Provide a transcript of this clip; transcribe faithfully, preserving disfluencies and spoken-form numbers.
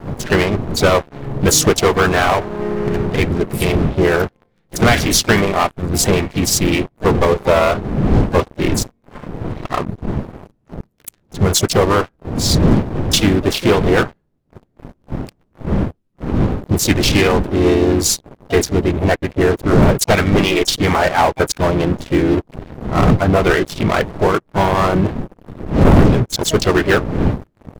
streaming. So I'm going to switch over now and exit the game here. So I'm actually streaming off of the same P C for both uh, both of these. Um, so I'm going to switch over to the shield here. You can see the shield is basically being connected here through a, it's got a mini H D M I out that's going into uh, another H D M I port on. So I'll switch over here.